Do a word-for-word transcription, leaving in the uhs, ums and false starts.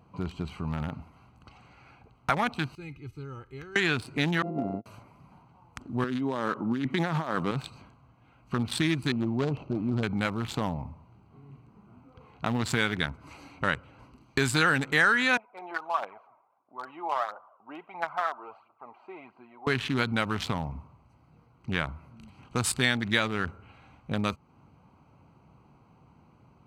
this just for a minute. I want you to think if there are areas in your life where you are reaping a harvest from seeds that you wish that you had never sown. I'm going to say that again. All right. Is there an area in your life where you are reaping a harvest from seeds that you wish you had never sown? Yeah. Let's stand together and let's